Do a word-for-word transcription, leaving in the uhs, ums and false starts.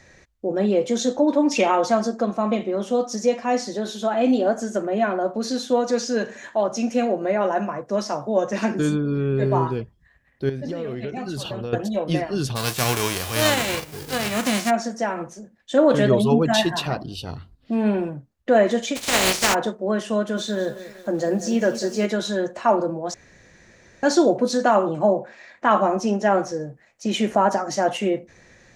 我们也就是沟通起来好像是更方便，比如说直接开始就是说，哎，你儿子怎么样了？不是说就是哦，今天我们要来买多少货这样对子，对吧？对对对对对，就是有要有一个点像处日常的成朋友一那样。日常的交流也会要有，对对对，有点像是这样子，所以我觉得就有时候会 应该 chit 还 chat 好。一下。嗯，对，就去看一下，就不会说就是很人机的，直接就是套的模式。但是我不知道以后大环境这样子继续发展下去，